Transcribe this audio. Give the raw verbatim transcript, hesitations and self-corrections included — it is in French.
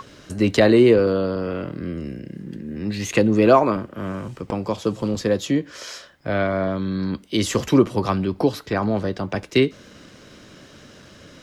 décalé euh, jusqu'à nouvel ordre. Euh, on peut pas encore se prononcer là-dessus. Euh, et surtout, le programme de course, clairement, va être impacté.